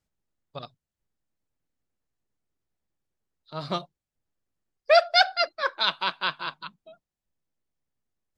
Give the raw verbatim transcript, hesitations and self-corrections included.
वाह। हाँ।